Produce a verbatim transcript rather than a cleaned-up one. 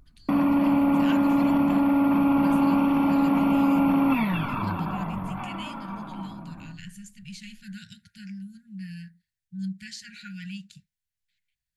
شايفة ده أكتر لون منتشر حواليكي.